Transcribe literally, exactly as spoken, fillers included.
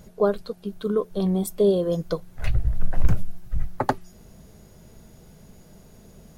Cuarto título en este evento.